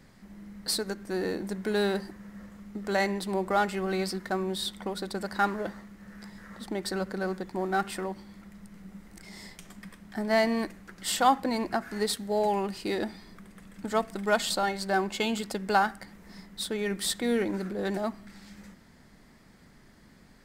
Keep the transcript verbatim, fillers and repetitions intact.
so that the, the blur blends more gradually as it comes closer to the camera. Just makes it look a little bit more natural. And then sharpening up this wall here, drop the brush size down, change it to black, so you're obscuring the blur now.